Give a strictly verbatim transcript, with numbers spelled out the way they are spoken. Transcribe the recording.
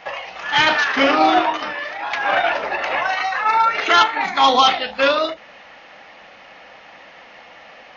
That's cool. Truckers know what to do.